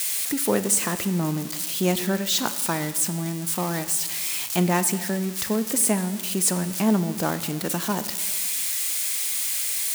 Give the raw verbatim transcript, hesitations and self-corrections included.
Before this happy moment, he had heard a shot fired somewhere in the forest, and as he hurried toward the sound, he saw an animal dart into the hut.